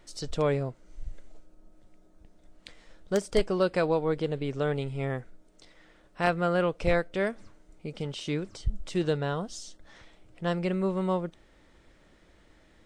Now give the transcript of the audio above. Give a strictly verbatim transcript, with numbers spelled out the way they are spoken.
tutorial. Let's take a look at what we're going to be learning here. I have my little character. He can shoot to the mouse, and I'm going to move him over.